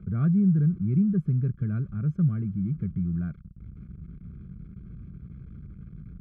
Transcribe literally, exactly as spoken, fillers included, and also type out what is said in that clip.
ராஜேந்திரன் எரிந்த செங்கற்களால் அரச மாளிகையை கட்டியுள்ளார்.